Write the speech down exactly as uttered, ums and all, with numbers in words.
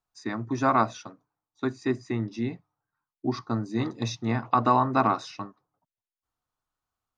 Сем пуҫарасшӑн, соцсетсенчи ушкӑнсен ӗҫне аталантарасшӑн.